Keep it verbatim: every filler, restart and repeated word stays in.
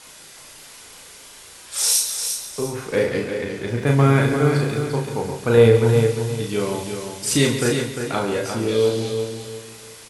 Uf, eh, eh, eh, ese tema es, es un poco complejo y yo siempre había sido